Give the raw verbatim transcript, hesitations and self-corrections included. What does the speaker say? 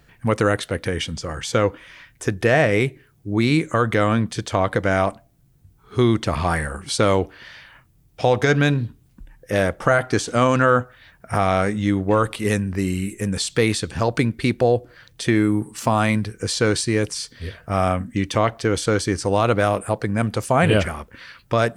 and what their expectations are. So today we are going to talk about who to hire. So Paul Goodman, a practice owner, uh, you work in the in the space of helping people to find associates. Yeah. Um, you talk to associates a lot about helping them to find yeah. a job. But